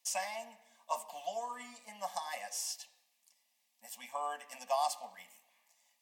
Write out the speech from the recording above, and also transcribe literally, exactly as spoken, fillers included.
sang of glory in the highest. As we heard in the gospel reading,